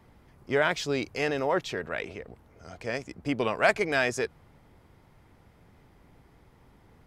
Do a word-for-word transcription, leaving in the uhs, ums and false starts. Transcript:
You're actually in an orchard right here, okay? People don't recognize it.